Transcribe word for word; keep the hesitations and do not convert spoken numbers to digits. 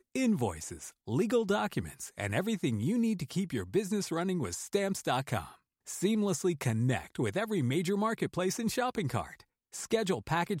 Invoices, legal documents, and everything you need to keep your business running with Stamps dot com. Seamlessly connect with every major marketplace and shopping cart. Schedule package